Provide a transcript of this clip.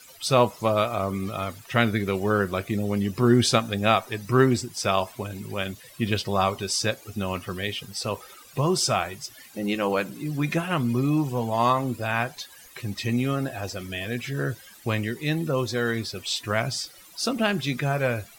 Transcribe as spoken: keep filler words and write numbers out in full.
self, uh, um, I'm trying to think of the word, like, you know, when you brew something up, it brews itself when, when you just allow it to sit with no information. So both sides. And you know what? We got to move along that continuum as a manager. When you're in those areas of stress, sometimes you got to